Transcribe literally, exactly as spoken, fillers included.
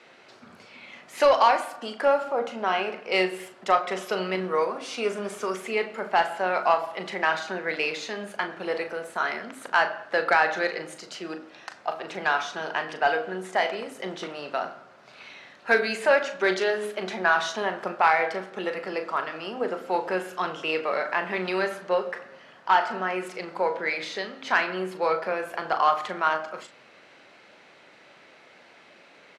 So our speaker for tonight is Doctor Seung-Min Roh. She is an Associate Professor of International Relations and Political Science at the Graduate Institute of International and Development Studies in Geneva. Her research bridges international and comparative political economy with a focus on labor, and her newest book, Atomized Incorporation, Chinese Workers and the Aftermath of